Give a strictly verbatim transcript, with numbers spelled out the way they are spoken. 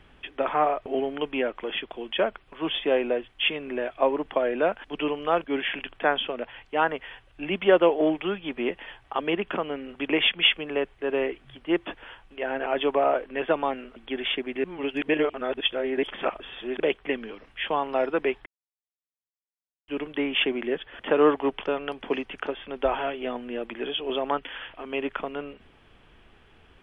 daha olumlu bir yaklaşık olacak. Rusya ile, Çin ile, Avrupa ile bu durumlar görüşüldükten sonra. Yani Libya'da olduğu gibi Amerika'nın Birleşmiş Milletler'e gidip yani acaba ne zaman girişebilir? Burada dışlar yedek sahası beklemiyorum. Şu anlarda beklemiyorum. Durum değişebilir. Terör gruplarının politikasını daha iyi anlayabiliriz. O zaman Amerika'nın